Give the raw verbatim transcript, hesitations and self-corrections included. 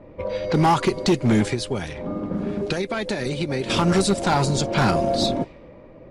The market did move his way. Day by day he made hundreds of thousands of pounds.